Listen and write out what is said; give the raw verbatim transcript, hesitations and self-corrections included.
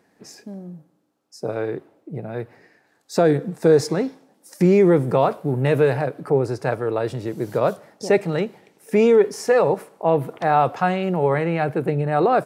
Mm. So, you know, so firstly, fear of God will never have, cause us to have a relationship with God. Yep. Secondly, fear itself of our pain or any other thing in our life